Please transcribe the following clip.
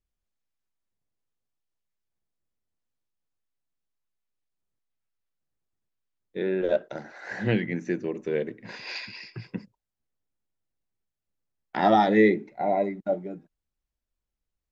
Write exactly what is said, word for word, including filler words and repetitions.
لا. مش جنسيته برتغالي. عيب عليك، عيب عليك ده بجد.